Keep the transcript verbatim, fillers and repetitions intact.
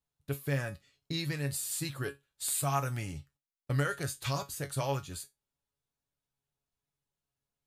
defend, even in secret, sodomy. America's top sexologists